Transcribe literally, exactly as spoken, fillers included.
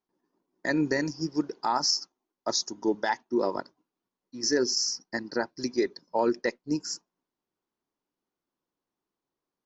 And then he would ask us to go back to our easels and replicate all techniques